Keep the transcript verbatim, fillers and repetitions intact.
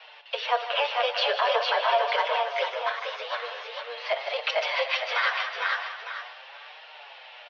Ich habe Casket You Out of My Focus gesehen. Verfickte Macht.